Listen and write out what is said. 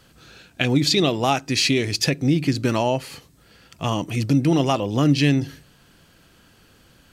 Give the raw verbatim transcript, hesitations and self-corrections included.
And we've seen a lot this year. His technique has been off. Um, he's been doing a lot of lunging.